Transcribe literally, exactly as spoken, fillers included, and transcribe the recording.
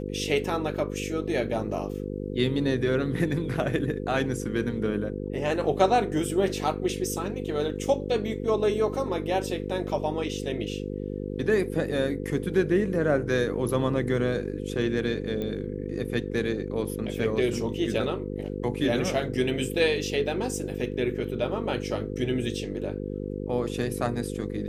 şeytanla kapışıyordu ya Gandalf. Yemin ediyorum benim de öyle. Aynısı benim de öyle. Yani o kadar gözüme çarpmış bir sahne ki böyle çok da büyük bir olayı yok ama gerçekten kafama işlemiş. Bir de e, kötü de değil herhalde o zamana göre şeyleri, e, efektleri olsun. Efektleri şey olsun, çok iyi güzel. Canım. Çok iyi, yani şu an günümüzde şey demezsin, efektleri kötü demem ben şu an günümüz için bile. O şey sahnesi çok iyiydi.